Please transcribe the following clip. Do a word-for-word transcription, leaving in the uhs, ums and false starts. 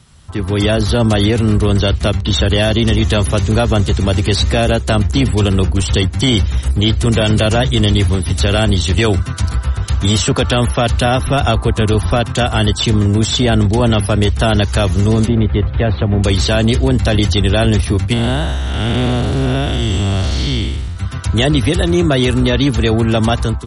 De voyage mahery ny roanjato tapitrisa ariary nandritra amin'ny fahatongavany teto Madagasikara tamin'ity volana Aogositra ity, nitondra ny raharaha eny anivon'ny fitsarana izy ireo. Isokatra amin'ny faritra hafa ankoatrareo faritra any Atsimon'ny Nosy anombohana amin'ny fametahana kavinomby nitetikasa momba izany ho ny tale jeneraly ny fiompiana. Ny any ivelany mahery ny arivo ireo olona maty